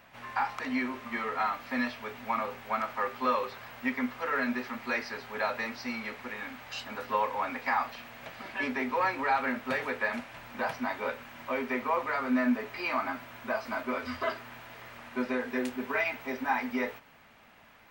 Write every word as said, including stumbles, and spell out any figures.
After you, you're uh, finished with one of, one of her clothes, you can put her in different places without them seeing you put it in, in the floor or on the couch. Okay. If they go and grab it and play with them, that's not good. Or if they go grab it and then they pee on them, that's not good. Because their, their, the brain is not yet